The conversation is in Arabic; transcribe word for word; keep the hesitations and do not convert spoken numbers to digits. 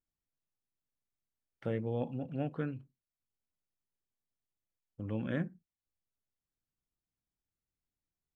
طيب هو م- ممكن أقول لهم إيه؟